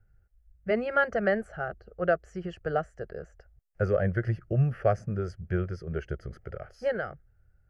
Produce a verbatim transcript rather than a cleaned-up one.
Wenn jemand Demenz hat oder psychisch belastet ist. Also ein wirklich umfassendes Bild des Unterstützungsbedarfs. Genau.